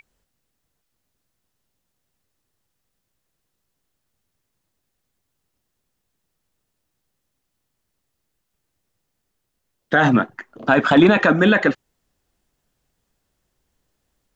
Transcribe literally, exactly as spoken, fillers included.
فاهمك. طيب خليني اكمل لك